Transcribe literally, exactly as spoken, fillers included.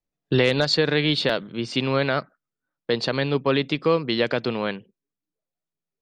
Lehen haserre gisa bizi nuena, pentsamendu politiko bilakatu nuen.